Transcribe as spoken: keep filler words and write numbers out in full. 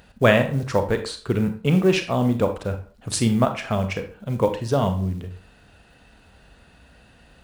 Where in the tropics could an English army doctor have seen much hardship and got his arm wounded?